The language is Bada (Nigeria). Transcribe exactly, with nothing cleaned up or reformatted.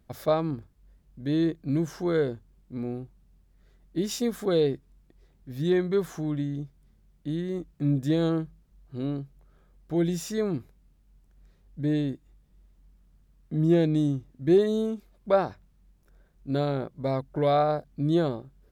Afam be nufuɛ mo ishi fuɛ vie be furi i ndean hum polisim be miani be kpa na ba klua nia